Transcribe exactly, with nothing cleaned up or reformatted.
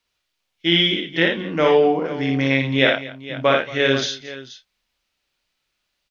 He didn't know the man yet, but his